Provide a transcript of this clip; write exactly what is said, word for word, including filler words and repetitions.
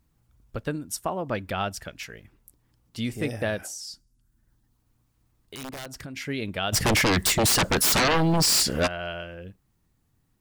but then it's followed by God's Country. Do you think yeah. that's in God's Country and God's Country are two separate songs? Uh,